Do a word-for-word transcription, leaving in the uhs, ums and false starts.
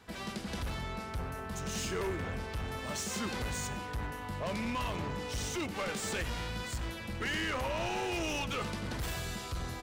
To show them a Super Saiyan among Super Saiyans, behold!